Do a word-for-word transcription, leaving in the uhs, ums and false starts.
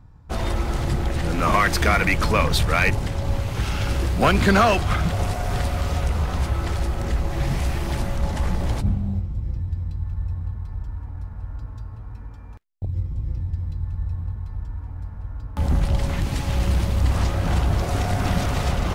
Then the heart's gotta be close, right? One can hope.